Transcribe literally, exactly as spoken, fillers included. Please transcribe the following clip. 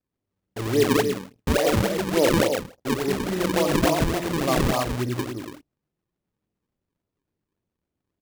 Ready, ready, go, go. We will be upon the mountain, long, long,